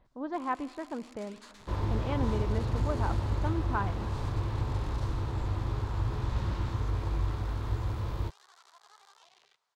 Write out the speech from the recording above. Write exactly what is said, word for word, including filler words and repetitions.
It was a happy circumstance, and animated Mister Woodhouse for some time.